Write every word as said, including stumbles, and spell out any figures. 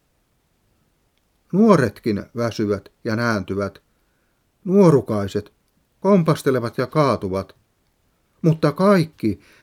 Nuoretkin väsyvät ja nääntyvät. Nuorukaiset kompastelevat ja kaatuvat. Mutta kaikki